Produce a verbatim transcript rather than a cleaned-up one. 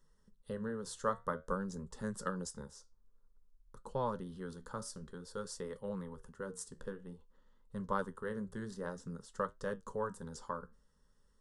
Amory was struck by Burns' intense earnestness, the quality he was accustomed to associate only with the dread stupidity, and by the great enthusiasm that struck dead chords in his heart.